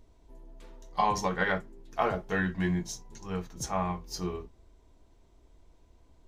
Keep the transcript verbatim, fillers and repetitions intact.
I was like, I got I got thirty minutes left of time to